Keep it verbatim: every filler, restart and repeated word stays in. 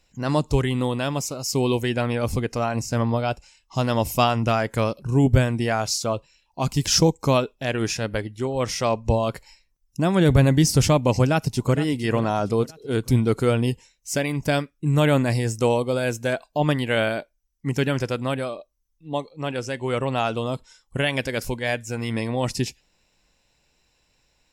nem a Torino, nem a szólóvédelmével fogja találni szemben magát, hanem a Van Dijk-kal, Ruben Diasszal, akik sokkal erősebbek, gyorsabbak. Nem vagyok benne biztos abban, hogy láthatjuk a régi Ronaldot tündökölni. Szerintem nagyon nehéz dolga lesz, de amennyire, mint ahogy említetted, nagy, a, mag, nagy az egója Ronaldónak, rengeteget fog edzeni még most is.